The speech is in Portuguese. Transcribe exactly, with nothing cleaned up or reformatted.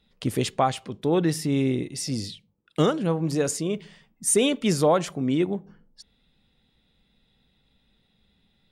que fez parte por todos esse, esses anos, né, vamos dizer assim, cem episódios comigo.